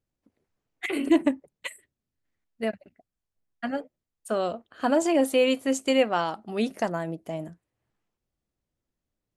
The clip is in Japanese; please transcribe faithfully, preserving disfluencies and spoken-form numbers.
でも、あの、そう、話が成立してればもういいかなみたいな。